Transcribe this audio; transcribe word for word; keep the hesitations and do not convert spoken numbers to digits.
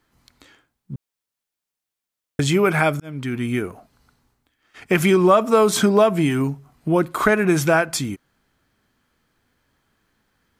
as you would have them do to you. If you love those who love you, what credit is that to you?